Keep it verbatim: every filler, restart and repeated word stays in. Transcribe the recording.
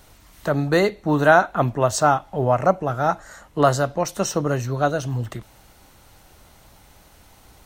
També podrà emplaçar o arreplegar les apostes sobre jugades múltiples.